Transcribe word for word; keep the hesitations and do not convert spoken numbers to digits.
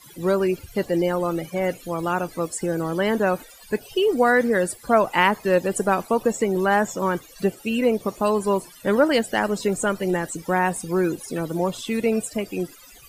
really hit the nail on the head for a lot of folks here in Orlando. The key word here is proactive. It's about focusing less on defeating proposals and really establishing something that's grassroots. You know, the more shootings taking